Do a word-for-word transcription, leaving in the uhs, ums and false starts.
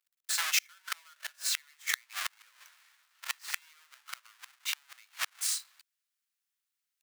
Some SureColor F-Series training video. This video will cover routine maintenance.